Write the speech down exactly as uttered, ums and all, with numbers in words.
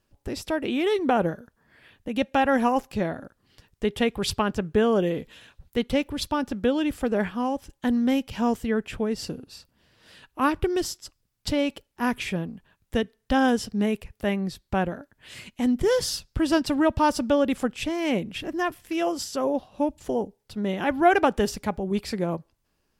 They start eating better. They get better health care. They take responsibility. They take responsibility for their health and make healthier choices. Optimists take action that does make things better. And this presents a real possibility for change. And that feels so hopeful to me. I wrote about this a couple weeks ago.